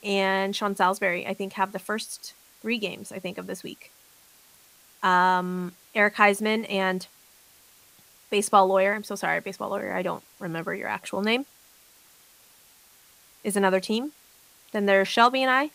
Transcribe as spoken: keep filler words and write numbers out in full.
and Sean Salisbury, I think, have the first three games, I think, of this week. Um, Eric Heisman and Baseball Lawyer, I'm so sorry, Baseball Lawyer, I don't remember your actual name, is another team. Then there's Shelby and I.